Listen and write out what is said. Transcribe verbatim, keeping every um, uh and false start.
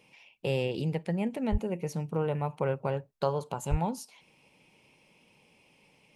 Eh, independientemente de que sea un problema por el cual todos pasemos